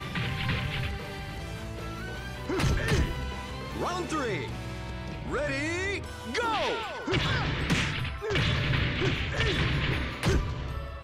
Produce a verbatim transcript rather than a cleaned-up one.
Round three. Ready, go!